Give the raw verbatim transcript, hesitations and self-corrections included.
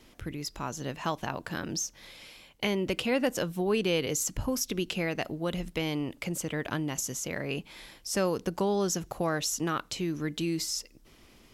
produce positive health outcomes. And the care that's avoided is supposed to be care that would have been considered unnecessary. So the goal is, of course, not to reduce